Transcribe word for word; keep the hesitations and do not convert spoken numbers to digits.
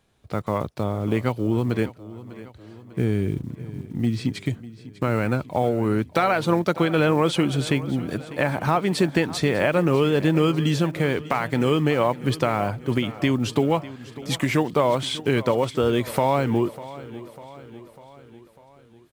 der, går, der ligger ruder med den øh, medicinske marihuana. Og øh, der er der altså nogen, der går ind og laver en undersøgelse og siger, er, har vi en tendens til, er der noget, er det noget, vi ligesom kan bakke noget med op, hvis der er, du ved, det er jo den store diskussion, der også øh, der også stadigvæk for og imod.